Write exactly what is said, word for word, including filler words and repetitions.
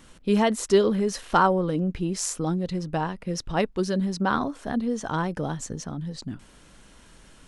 He had still his fowling piece slung at his back, his pipe was in his mouth, and his eye-glasses on his nose.